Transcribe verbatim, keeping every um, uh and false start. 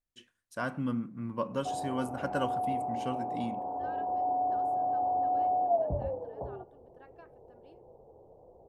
ساعات ما ما بقدرش اشيل وزن حتى لو خفيف، مش شرط تقيل. تعرف ان انت اصلا لو انت واكل وجات لعبت رياضة على طول بترجع في التمرين.